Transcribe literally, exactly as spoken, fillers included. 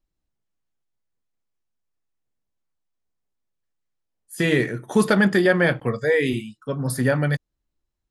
Sí, justamente ya me acordé y cómo se llaman.